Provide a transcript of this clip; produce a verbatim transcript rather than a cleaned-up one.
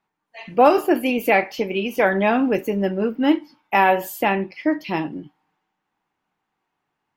Both of these activities are known within the movement as Sankirtan.